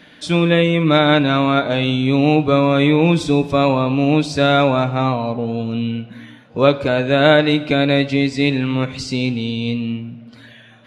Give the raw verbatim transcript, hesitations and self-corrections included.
سليمان وأيوب ويوسف وموسى وهارون وكذلك نجزي المحسنين